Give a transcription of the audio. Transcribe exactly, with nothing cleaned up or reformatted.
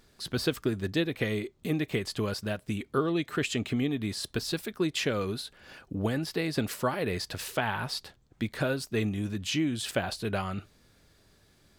specifically the Didache, indicates to us that the early Christian communities specifically chose Wednesdays and Fridays to fast because they knew the Jews fasted on